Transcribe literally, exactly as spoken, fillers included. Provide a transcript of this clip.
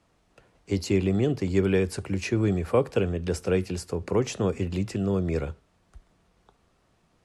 Эти элементы являются ключевыми факторами для строительства прочного и длительного мира.